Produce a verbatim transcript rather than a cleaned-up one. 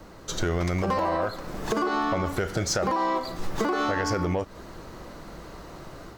Two, and then the bar on the fifth and seventh. Like I said, the most